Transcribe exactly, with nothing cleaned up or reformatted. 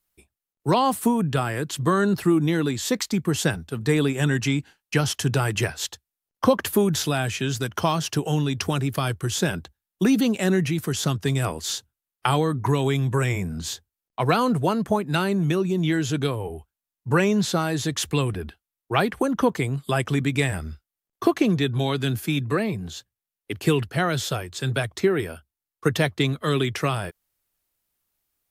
Raw food diets burn through nearly sixty percent of daily energy just to digest. Cooked food slashes that cost to only twenty-five percent, leaving energy for something else, our growing brains. Around one point nine million years ago, brain size exploded, right when cooking likely began. Cooking did more than feed brains. It killed parasites and bacteria, protecting early tribes.